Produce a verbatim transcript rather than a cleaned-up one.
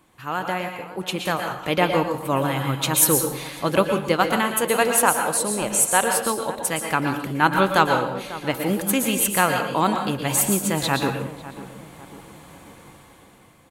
Halada jako učitel a pedagog volného času. Od roku devatenáct set devadesát osm je starostou obce Kamík nad Vltavou. Ve funkci získali on i vesnice řadu.